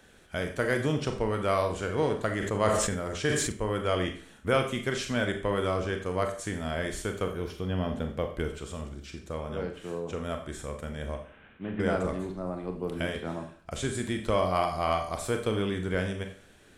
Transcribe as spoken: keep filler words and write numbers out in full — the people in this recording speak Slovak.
Hej, tak aj Dunčo povedal, že oh, tak je to vakcína. Všetci povedali, veľký krčméry povedal, že je to vakcína. Hej, sveto, už tu nemám ten papier, čo som vždy čítal, ne, čo, čo mi napísal ten jeho medzinárodne uznávaný odborník. A všetci títo a, a, a svetoví lídri, ani